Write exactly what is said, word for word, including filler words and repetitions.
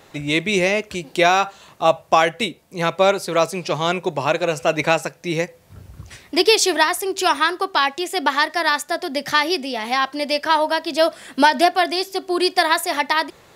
ये भी है कि क्या पार्टी यहाँ पर शिवराज सिंह चौहान को बाहर का रास्ता दिखा सकती है? देखिए, शिवराज सिंह चौहान को पार्टी से बाहर का रास्ता तो दिखा ही दिया है। आपने देखा होगा कि जो मध्य प्रदेश से पूरी तरह से हटा